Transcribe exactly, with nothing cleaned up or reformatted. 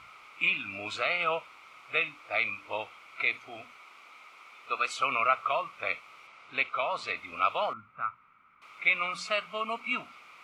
il Museo del Tempo che fu, dove sono raccolte le cose di una volta che non servono più